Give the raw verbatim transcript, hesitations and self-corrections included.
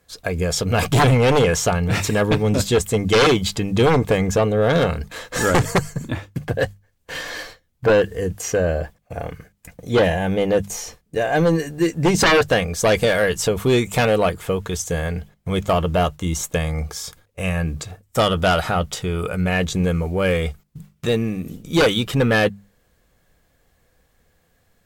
I guess I'm not getting any assignments, and everyone's just engaged in doing things on their own. Right. but, but it's, uh, um, yeah, I mean, it's, I mean, th- these are things like, all right, so if we kind of like focused in and we thought about these things and thought about how to imagine them away, then, yeah, you can imagine